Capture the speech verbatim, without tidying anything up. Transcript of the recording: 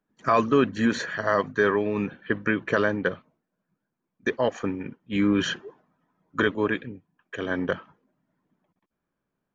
Although Jews have their own Hebrew calendar, they often use Gregorian calendar.